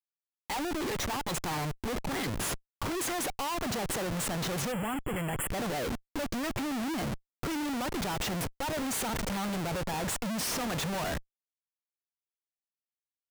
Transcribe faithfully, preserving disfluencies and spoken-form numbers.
Elevate your travel style with Quince. Quince has all the jet-setting essentials you'll want for your next getaway, like European linen, premium luggage options, buttery soft Italian leather bags, and so much more.